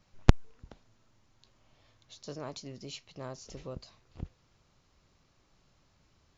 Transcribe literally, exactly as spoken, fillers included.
что значит две тысячи пятнадцатый год